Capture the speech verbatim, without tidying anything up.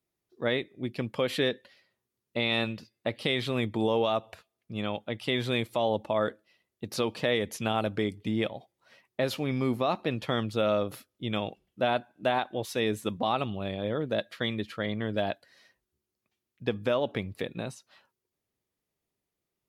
right? We can push it and occasionally blow up, you know, occasionally fall apart. It's okay. It's not a big deal. As we move up in terms of, you know, that, that we'll say is the bottom layer, that train to trainer, that developing fitness.